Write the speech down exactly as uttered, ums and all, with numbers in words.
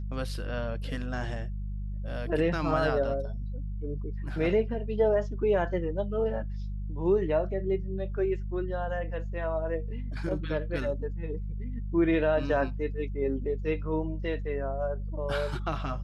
बस अ, खेलना है। अ, अरे कितना हाँ मजा आता यार, था। बिल्कुल मेरे घर भी जब ऐसे कोई आते थे ना तो यार, भूल जाओ कि अगले दिन में कोई स्कूल जा रहा है घर से हमारे, सब घर पे बिल्कुल। रहते थे। पूरी रात हम्म। जागते थे, खेलते थे, घूमते थे यार। और हाँ,